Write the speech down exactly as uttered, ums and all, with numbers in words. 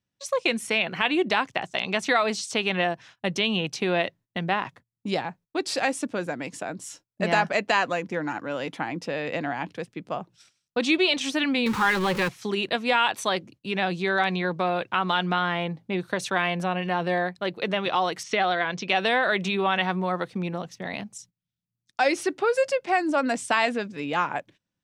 Just like insane. How do you dock that thing? I guess you're always just taking a, a dinghy to it and back. Yeah, which I suppose that makes sense. At yeah. that at that length, you're not really trying to interact with people. Would you be interested in being part of like a fleet of yachts? Like, you know, you're on your boat, I'm on mine, maybe Chris Ryan's on another, like, and then we all like sail around together? Or do you want to have more of a communal experience? I suppose it depends on the size of the yacht.